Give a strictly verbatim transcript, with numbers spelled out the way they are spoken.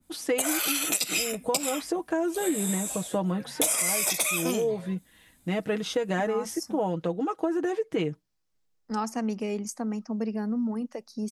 Não sei o, o, qual é o seu caso aí, né? Com a sua mãe, com o seu pai, o que que houve, né? Para eles chegarem a esse Nossa. ponto. Alguma coisa deve ter. Nossa, amiga, eles também estão brigando muito aqui,